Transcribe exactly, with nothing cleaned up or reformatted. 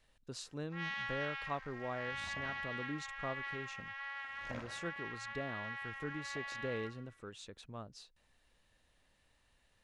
The slim, bare copper wires snapped on the least provocation, and the circuit was down for thirty-six days in the first six months.